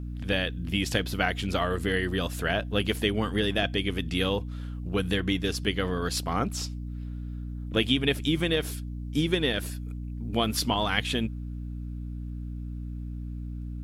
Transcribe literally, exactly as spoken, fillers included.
that these types of actions are a very real threat? Like, if they weren't really that big of a deal, would there be this big of a response? Like, even if, even if, even if one small action